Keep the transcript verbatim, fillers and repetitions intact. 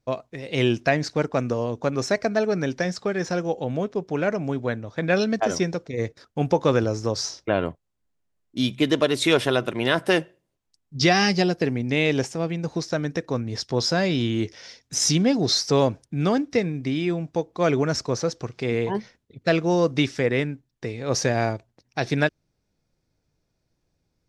O, eh, el Times Square, cuando, cuando sacan algo en el Times Square es algo o muy popular o muy bueno. Generalmente Claro, siento que un poco de las dos. claro. ¿Y qué te pareció? ¿Ya la terminaste? Ya, ya la terminé, la estaba viendo justamente con mi esposa y sí me gustó. No entendí un poco algunas cosas porque ¿Mm? es algo diferente. O sea, al final